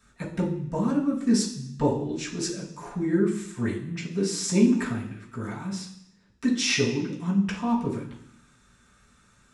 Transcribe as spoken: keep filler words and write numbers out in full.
At the bottom of this bulge was a queer fringe of the same kind of grass that showed on top of it.